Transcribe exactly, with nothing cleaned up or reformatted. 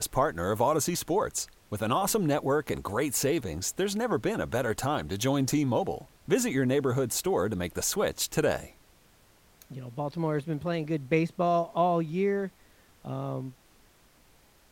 partner of Odyssey Sports. With an awesome network and great savings, there's never been a better time to join T-Mobile. Visit your neighborhood store to make the switch today. You know, Baltimore has been playing good baseball all year. Um,